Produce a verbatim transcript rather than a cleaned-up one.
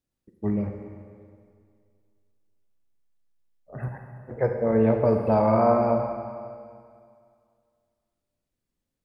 Hola. Acá todavía faltaba